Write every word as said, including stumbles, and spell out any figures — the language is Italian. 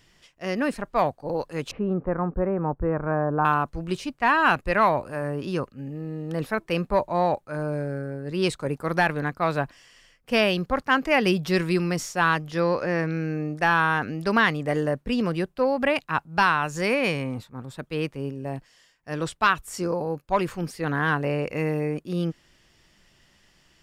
Ehm, noi fra poco, ehm, ci interromperemo per la pubblicità, però, ehm, io, mhmm, nel frattempo ho ehm, riesco a ricordarvi una cosa che è importante, a leggervi un messaggio. Ehm, da domani, dal primo di ottobre, a Base, insomma lo sapete, il, eh, lo spazio polifunzionale eh, in